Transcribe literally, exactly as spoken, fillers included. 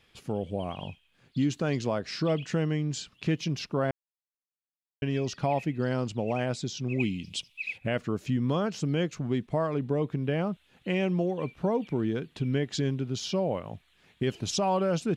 for a while. Use things like shrub trimmings, kitchen scraps, perennials, coffee grounds, molasses, and weeds. After a few months, the mix will be partly broken down and more appropriate to mix into the soil. If the sawdust that